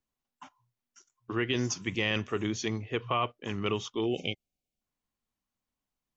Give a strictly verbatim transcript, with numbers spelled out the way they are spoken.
Riggins began producing hip hop in middle school and